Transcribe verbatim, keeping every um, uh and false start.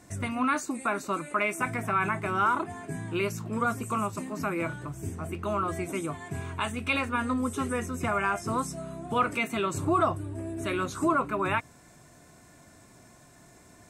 Tengo una super sorpresa que se van a quedar, les juro, así con los ojos abiertos, así como los hice yo. Así que les mando muchos besos y abrazos, porque se los juro, se los juro que voy a...